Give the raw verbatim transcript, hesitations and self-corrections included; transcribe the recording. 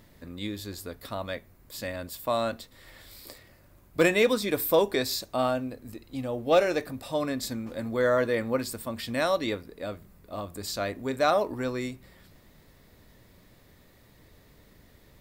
and uses the Comic Sans font, but enables you to focus on the, you know, what are the components and, and where are they and what is the functionality of, of, of the site without really